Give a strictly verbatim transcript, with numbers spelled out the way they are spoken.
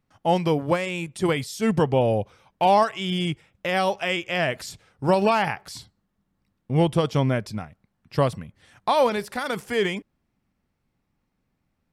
on the way to a Super Bowl. R E L A X. Relax. We'll touch on that tonight. Trust me. Oh, and it's kind of fitting